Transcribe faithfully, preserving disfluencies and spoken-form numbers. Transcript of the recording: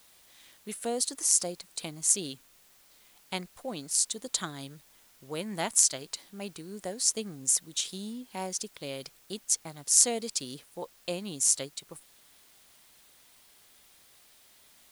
refers to the state of Tennessee and points to the time when that state may do those things which he has declared it an absurdity for any state to perform.